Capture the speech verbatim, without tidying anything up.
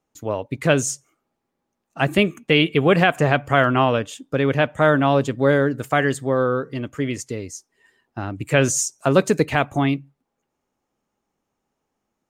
as well, because I think they it would have to have prior knowledge, but it would have prior knowledge of where the fighters were in the previous days. Uh, because I looked at the cap point.